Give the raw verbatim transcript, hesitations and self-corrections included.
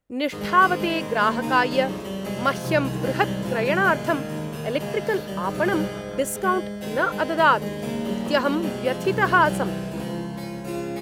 निष्ठावते ग्राहकाय मह्यं बृहत् क्रयणार्थम् एलेक्ट्रिकल् आपणं डिस्कौण्ट् न अददात् इत्यहं व्यथितः आसम्।